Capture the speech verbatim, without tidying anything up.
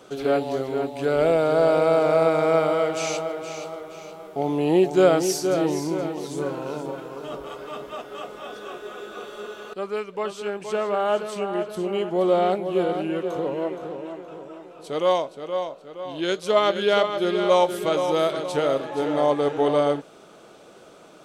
تیم گشت امید است این یادت باشه امشب هرچی میتونی بلند گریه کن. چرا؟ یه جا ابی عبدالله فزع کرده ناله بلند.